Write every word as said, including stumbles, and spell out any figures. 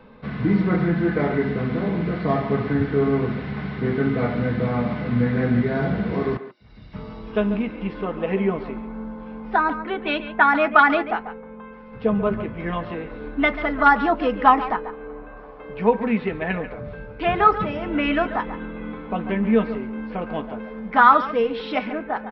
बीस परसेंट से टारगेट कम था, उनका साठ परसेंट वेतन काटने का निर्णय लिया है। और संगीत की स्वर लहरियों से सांस्कृतिक ताने बाने तक, चंबल के भीड़ों से नक्सलवादियों के गढ़ तक, झोपड़ी से महलों तक, ठेलों से मेलों तक, पगडंडियों से सड़कों तक, गांव से शहरों तक,